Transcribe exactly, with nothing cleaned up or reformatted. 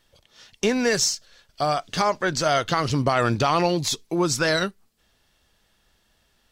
In this uh, conference, uh, Congressman Byron Donalds was there.